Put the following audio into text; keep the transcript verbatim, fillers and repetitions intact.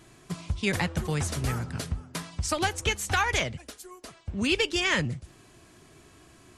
here at the Voice of America. So let's get started. We begin